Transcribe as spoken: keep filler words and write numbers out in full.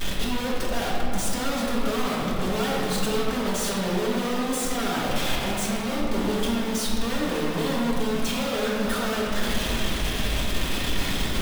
He looked up. The stars were gone. The light was dropping us from the window in the sky. As he looked, it became splendid. Then the terror cried,